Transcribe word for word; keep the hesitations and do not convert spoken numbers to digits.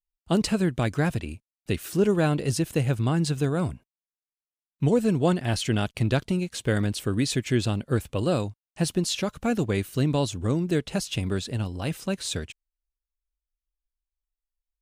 Untethered by gravity, they flit around as if they have minds of their own. More than one astronaut conducting experiments for researchers on Earth below has been struck by the way flame balls roamed their test chambers in a lifelike search